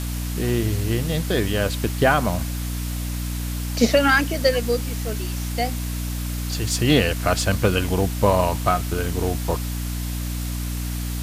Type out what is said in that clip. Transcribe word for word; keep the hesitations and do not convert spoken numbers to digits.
E niente, vi aspettiamo. Ci sono anche delle voci soliste. Sì, sì, e fa sempre del gruppo, parte del gruppo.